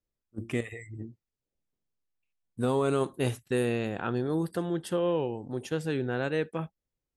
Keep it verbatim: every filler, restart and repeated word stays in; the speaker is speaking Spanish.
Que no, bueno, este, a mí me gusta mucho, mucho desayunar arepas,